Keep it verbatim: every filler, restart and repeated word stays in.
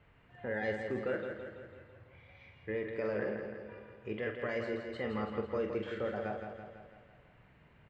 Rice cooker red কালারের, এটার price হচ্ছে মাত্র পঁয়ত্রিশশো টাকা।